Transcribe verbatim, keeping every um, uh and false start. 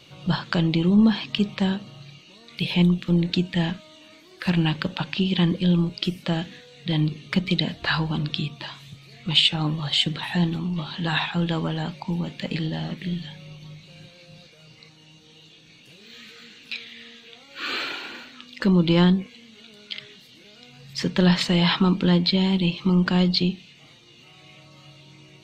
bahkan di rumah kita, di handphone kita, karena kepakiran ilmu kita dan ketidaktahuan kita. Masya Allah, subhanallah, la hawla wa la quwwata illa billah. Kemudian setelah saya mempelajari, mengkaji